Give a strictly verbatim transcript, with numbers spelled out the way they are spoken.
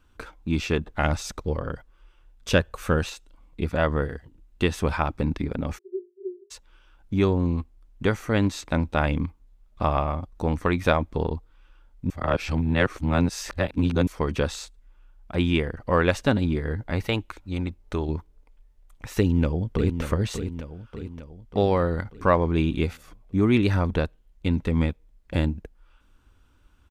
you should ask or check first if ever this will happen to you. No? Yung difference ng time, uh, kung for example, for just a year or less than a year, I think you need to say no to it first. Or probably if you really have that intimate and